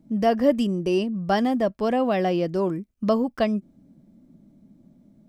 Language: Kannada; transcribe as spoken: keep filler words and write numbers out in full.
ದಘದಿಂಡೆ ಬನದ ಪೊರವಳಯದೊಳ್ ಬಹುಕಂಠ್